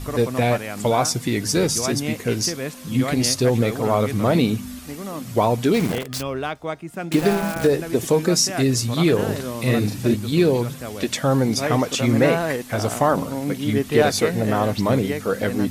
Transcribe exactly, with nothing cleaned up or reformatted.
that that philosophy exists is because you can still make a lot of money while doing that. Given that the focus is yield, and the yield determines how much you make as a farmer, like you get a certain amount of money for every